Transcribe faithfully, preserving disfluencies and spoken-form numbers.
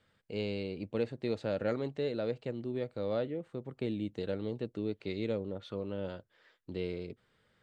Eh, y por eso te digo, o sea, realmente la vez que anduve a caballo fue porque literalmente tuve que ir a una zona